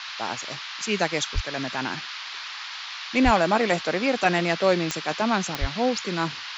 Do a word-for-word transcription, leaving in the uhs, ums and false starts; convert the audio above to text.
pääsee. Siitä keskustelemme tänään. Minä olen Mari Lehtori Virtanen ja toimin sekä tämän sarjan hostina